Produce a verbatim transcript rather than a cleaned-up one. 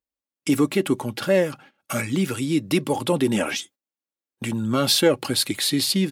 évoquait au contraire un lévrier débordant d'énergie. D'une minceur presque excessive,